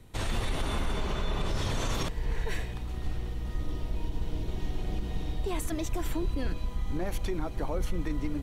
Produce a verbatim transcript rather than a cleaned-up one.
Wie hast du mich gefunden? Neftin hat geholfen, den Dimensionen